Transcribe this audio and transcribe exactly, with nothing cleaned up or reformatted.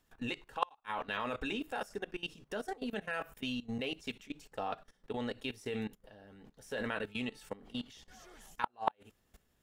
lit card out now, and I believe that's going to be, he doesn't even have the native treaty card, the one that gives him um, a certain amount of units from each ally